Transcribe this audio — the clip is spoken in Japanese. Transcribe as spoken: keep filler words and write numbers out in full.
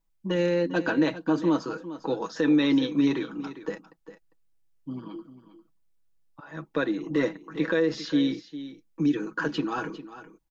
で、なんかね、ますますこう鮮明に見えるようになって、うん、やっぱりね、繰り返し見る価値のある